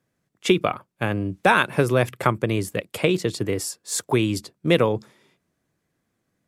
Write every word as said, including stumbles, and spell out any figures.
cheaper. And that has left companies that cater to this squeezed middle